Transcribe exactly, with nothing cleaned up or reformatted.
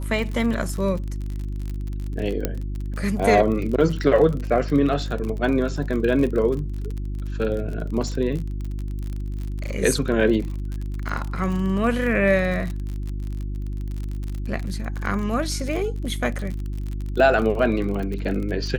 فهي بتعمل اصوات. ايوه ايوه كنت آم، بمناسبة العود، تعرف مين اشهر مغني مثلا كان بيغني بالعود في مصر؟ ايه اسمه كان غريب. ع- عمور آه، لا مش ع- عمور شريعي، مش فاكرة. لا لا مغني مغني كان الشيخ